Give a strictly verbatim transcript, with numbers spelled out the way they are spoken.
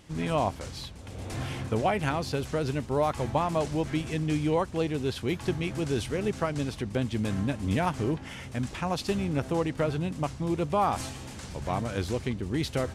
the office. The White House says President Barack Obama will be in New York later this week to meet with Israeli Prime Minister Benjamin Netanyahu and Palestinian Authority President Mahmoud Abbas. Obama is looking to restart